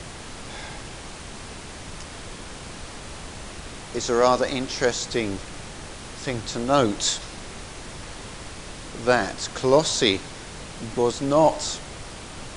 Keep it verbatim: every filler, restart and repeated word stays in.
is a rather interesting thing to note, that Colossae was not